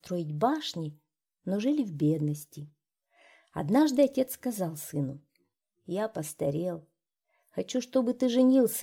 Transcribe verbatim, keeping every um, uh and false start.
строить башни, но жили в бедности. Однажды отец сказал сыну: «Я постарел. Хочу, чтобы ты женился